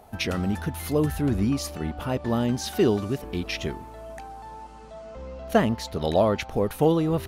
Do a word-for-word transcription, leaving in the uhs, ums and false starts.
Germany could flow through these three pipelines filled with H two. Thanks to the large portfolio of